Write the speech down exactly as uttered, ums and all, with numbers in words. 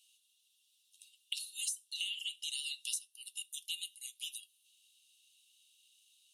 El juez le ha retirado el pasaporte y tiene prohibido